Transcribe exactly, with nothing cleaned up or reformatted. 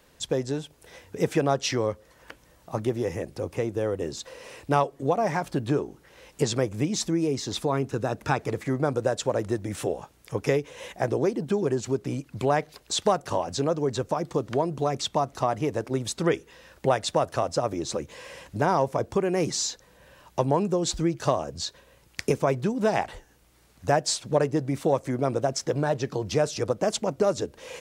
Spades is? If you're not sure, I'll give you a hint, okay? There it is. Now, what I have to do is make these three aces fly into that packet. If you remember, that's what I did before, okay? And the way to do it is with the black spot cards. In other words, if I put one black spot card here, that leaves three black spot cards, obviously. Now, if I put an ace among those three cards, if I do that, that's what I did before, if you remember. That's the magical gesture, but that's what does it.